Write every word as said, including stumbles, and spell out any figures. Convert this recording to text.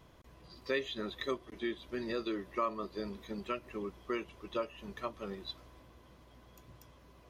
The station has co-produced many other dramas in conjunction with British production companies.